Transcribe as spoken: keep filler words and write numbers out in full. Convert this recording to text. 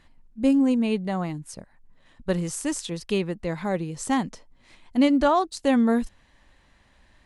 Bingley made no answer, but his sisters gave it their hearty assent, and indulged their mirth